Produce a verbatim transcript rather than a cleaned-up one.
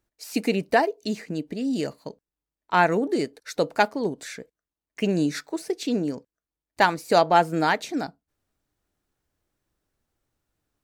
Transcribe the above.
Секретарь их не приехал. Орудует, чтоб как лучше. Книжку сочинил. Там все обозначено.